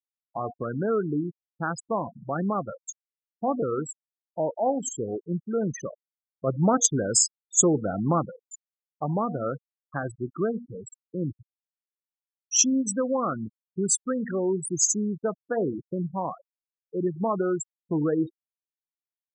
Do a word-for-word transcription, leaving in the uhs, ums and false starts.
are primarily passed on by mothers. Fathers are also influential, but much less so than mothers. A mother has the greatest impact. She is the one who sprinkles the seeds of faith in hearts. It is mothers who raise